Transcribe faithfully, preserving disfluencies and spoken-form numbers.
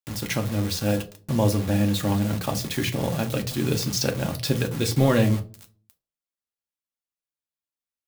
And so Trump never said a Muslim ban is wrong and unconstitutional. I'd like to do this instead now. Today, this morning,